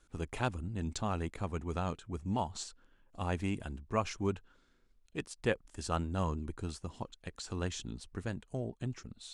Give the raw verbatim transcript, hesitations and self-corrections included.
the cavern entirely covered without with moss, ivy, and brushwood. Its depth is unknown because the hot exhalations prevent all entrance.